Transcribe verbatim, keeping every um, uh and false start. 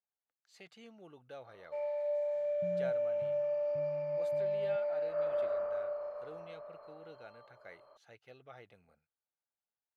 सेथि मुलुग दावहायाव, जार्मानी, अस्ट्रेलिया आरो निउजिलेन्डआ रौनियाफोरखौ रोगानो थाखाय साइखेल बाहायदोंमोन।